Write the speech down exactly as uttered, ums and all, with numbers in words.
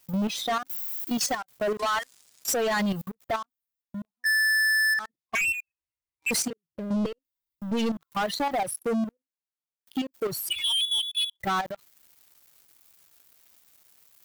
Mishra, Isha Talwar, Sayani Gupta, Veer Harshraj Kundu, Kirti